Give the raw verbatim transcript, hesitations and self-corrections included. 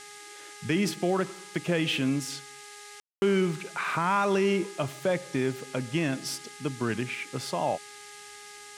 These fortifications proved highly effective against the British assault.